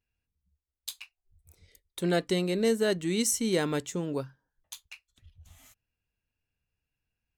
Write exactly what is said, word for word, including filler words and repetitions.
Tunatengeneza juisi ya machungwa.